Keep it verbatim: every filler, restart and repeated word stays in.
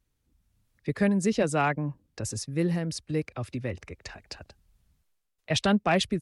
Wir können sicher sagen, dass es Wilhelms Blick auf die Welt geprägt hat. Er stand beispielsweise